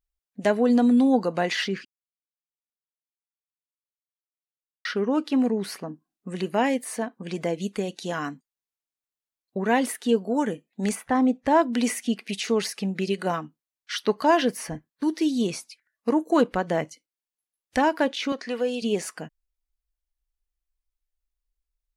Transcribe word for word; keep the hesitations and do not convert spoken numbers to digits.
довольно много больших, широким руслом вливается в Ледовитый океан. Уральские горы местами так близки к Печорским берегам, что, кажется, тут и есть, рукой подать. Так отчетливо и резко